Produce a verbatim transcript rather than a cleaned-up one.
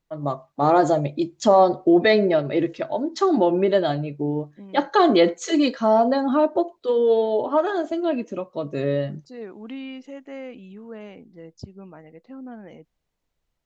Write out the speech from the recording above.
막 말하자면 이천오백 년 이렇게 엄청 먼 미래는 아니고 음, 약간 예측이 가능할 법도 하다는 생각이 들었거든. 그치. 우리 세대 이후에 이제 지금 만약에 태어나는